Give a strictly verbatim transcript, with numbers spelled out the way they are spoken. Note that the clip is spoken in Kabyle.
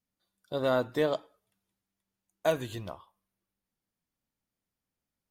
Ad ɛeddiɣ ad gneɣ.